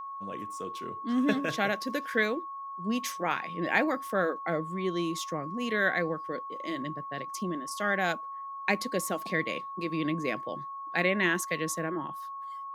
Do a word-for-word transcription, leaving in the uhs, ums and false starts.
I'm like, it's so true. Mm-hmm. Shout out to the crew. We try. And I work for a really strong leader. I work for an empathetic team in a startup. I took a self-care day. I'll give you an example. I didn't ask. I just said I'm off.